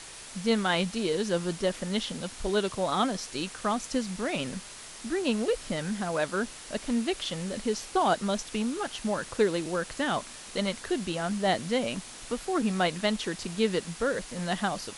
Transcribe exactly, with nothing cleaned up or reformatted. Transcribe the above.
Dim ideas of a definition of political honesty crossed his brain, bringing with him, however, a conviction that his thought must be much more clearly worked out than it could be on that day, before he might venture to give it birth in the House of